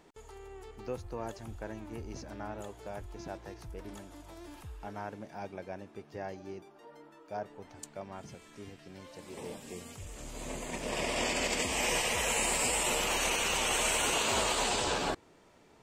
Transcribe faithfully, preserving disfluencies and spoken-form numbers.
दोस्तों आज हम करेंगे इस अनार और कार के साथ एक्सपेरिमेंट। अनार में आग लगाने पे क्या ये कार को धक्का मार सकती है कि नहीं, चलिए देखते हैं।